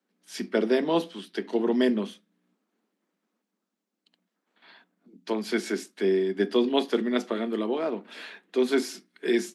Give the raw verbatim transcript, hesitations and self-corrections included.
Si perdemos, pues te cobro menos. Entonces, este, de todos modos terminas pagando el abogado. Entonces, es,